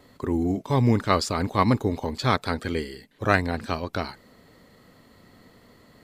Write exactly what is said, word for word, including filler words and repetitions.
รู้ข้อมูลข่าวสารความมั่นคงของชาติทางทะเลรายงานข่าวอากาศ